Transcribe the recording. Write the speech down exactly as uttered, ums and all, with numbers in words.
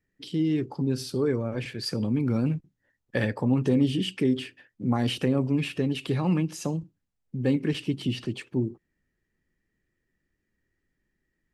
Que começou, eu acho, se eu não me engano, é, como um tênis de skate, mas tem alguns tênis que realmente são bem para skatista, tipo